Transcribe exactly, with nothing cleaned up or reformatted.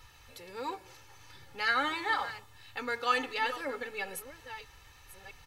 Do? Now I know. And we're going to be out there, we're going to be on this